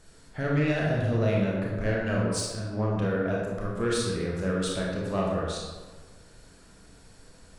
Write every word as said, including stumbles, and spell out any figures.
Hermia and Helena compare notes and wonder at the perversity of their respective lovers.